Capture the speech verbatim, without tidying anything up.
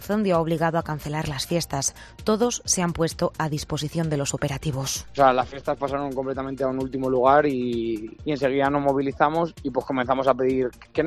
dio obligado a cancelar las fiestas. Todos se han puesto a disposición de los operativos. O sea, las fiestas pasaron completamente a un último lugar y, y enseguida nos movilizamos y pues comenzamos a pedir que